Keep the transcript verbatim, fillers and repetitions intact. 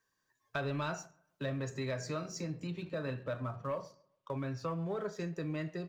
Además, la investigación científica del permafrost comenzó muy recientemente